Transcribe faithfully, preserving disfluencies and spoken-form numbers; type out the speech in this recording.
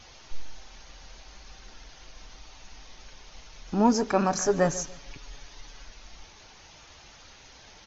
музыка мерседес